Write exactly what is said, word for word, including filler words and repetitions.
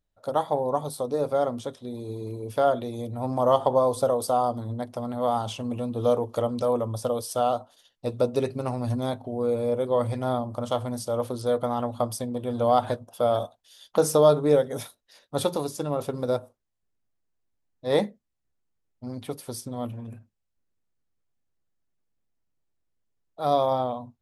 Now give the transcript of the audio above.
راحوا راحوا السعودية فعلا بشكل فعلي، إن هم راحوا بقى وسرقوا ساعة من هناك تمنية وعشرين مليون دولار والكلام ده. ولما سرقوا الساعة اتبدلت منهم هناك، ورجعوا هنا ما كانوش عارفين يتصرفوا ازاي، وكان عليهم خمسين مليون لواحد. فقصة بقى كبيرة كده. أنا شفته في السينما الفيلم ده. إيه؟ مم، شفته في السينما الفيلم ده. آه